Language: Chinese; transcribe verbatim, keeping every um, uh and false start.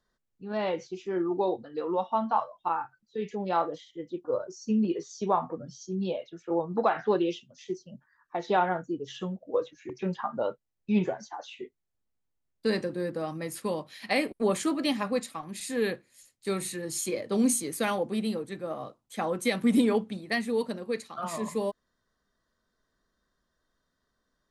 因为其实如果我们流落荒岛的话，最重要的是这个心里的希望不能熄灭，就是我们不管做点什么事情，还是要让自己的生活就是正常的运转下去。对的对的，没错。哎，我说不定还会尝试就是写东西，虽然我不一定有这个条件，不一定有笔，但是我可能会尝试说